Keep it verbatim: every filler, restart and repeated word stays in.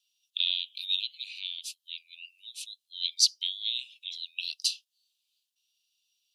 Um, and then I'm going to have Rowan Norfolk Owens bury your nut.